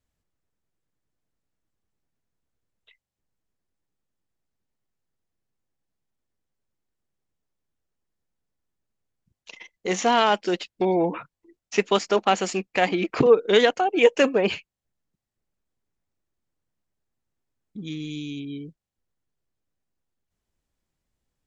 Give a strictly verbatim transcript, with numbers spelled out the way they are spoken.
Exato, tipo, se fosse tão fácil assim ficar rico, eu já estaria também. E